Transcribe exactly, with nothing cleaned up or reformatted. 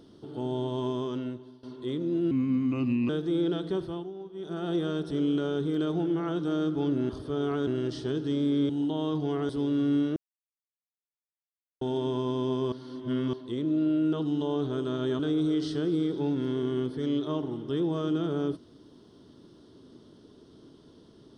إن الذين كفروا بآيات الله لهم عذاب خفاع شديد الله عز إن الله لا يليه شيء في الأرض ولا في